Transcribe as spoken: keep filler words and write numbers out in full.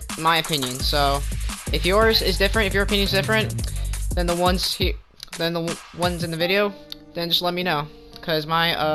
my opinion. So if yours is different, if your opinion is different than the ones here, than the ones in the video, then just let me know, because my uh